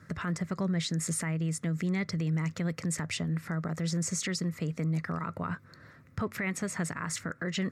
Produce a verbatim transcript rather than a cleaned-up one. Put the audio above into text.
the Pontifical Mission Society's Novena to the Immaculate Conception for our brothers and sisters in faith in Nicaragua. Pope Francis has asked for urgent